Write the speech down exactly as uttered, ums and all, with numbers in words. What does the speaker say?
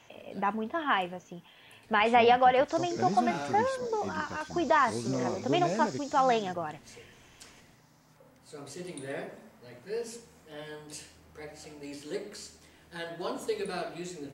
é, dá muita raiva, assim. Mas aí agora eu também tô começando a, a cuidar, assim, sabe? Eu também não faço muito além agora. So I'm sitting there like this and practicing these licks. And one thing about using the